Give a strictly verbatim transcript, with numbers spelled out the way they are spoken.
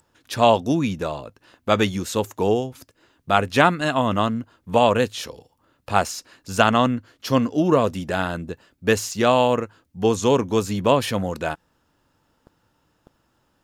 چاقویی داد و به یوسف گفت بر جمع آنان وارد شو. پس زنان چون او را دیدند بسیار بزرگ و زیبا شمردند.